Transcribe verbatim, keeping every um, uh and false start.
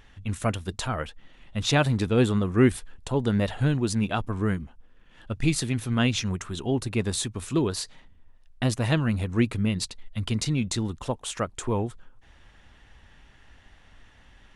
in front of the turret, and shouting to those on the roof told them that Hearn was in the upper room, a piece of information which was altogether superfluous, as the hammering had recommenced and continued till the clock struck twelve.